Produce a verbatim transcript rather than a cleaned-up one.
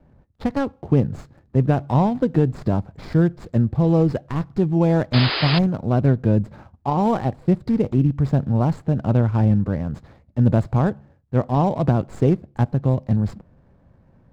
Check out Quince. They've got all the good stuff, shirts and polos, activewear, and fine leather goods, all at fifty to eighty percent less than other high-end brands. And the best part? They're all about safe, ethical, and responsible.